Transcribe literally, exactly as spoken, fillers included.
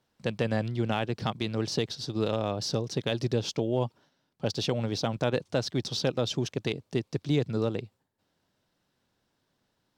den, den anden United-kamp i nul seks og så videre, og Celtic, og alle de der store præstationer, vi sammen, der, der skal vi trods alt også huske, at det, det, det bliver et nederlag.